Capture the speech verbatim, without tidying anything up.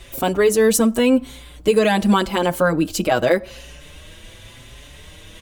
fundraiser or something. They go down to Montana for a week together.